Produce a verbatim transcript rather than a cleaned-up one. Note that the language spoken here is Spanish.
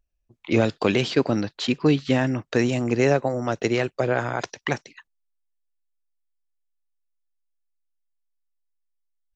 Iba al colegio cuando chico y ya nos pedían greda como material para artes plásticas.